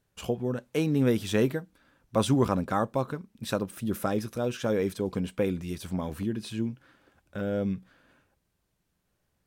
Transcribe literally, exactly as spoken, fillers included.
geschopt worden. Eén ding weet je zeker. Bazoer gaat een kaart pakken. Die staat op vier vijftig trouwens. Ik zou je eventueel kunnen spelen. Die heeft er voor mij al vier dit seizoen. Um,